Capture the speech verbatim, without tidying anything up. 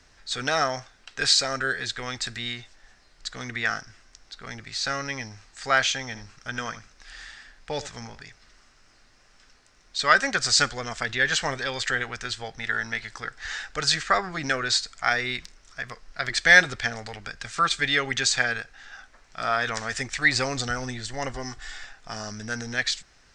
So now this sounder is going to be it's going to be on. It's going to be sounding and flashing and annoying. Both of them will be. So I think that's a simple enough idea. I just wanted to illustrate it with this voltmeter and make it clear. But as you've probably noticed, I, I've, I've expanded the panel a little bit. The first video we just had, uh, I don't know, I think three zones and I only used one of them. Um, and then the next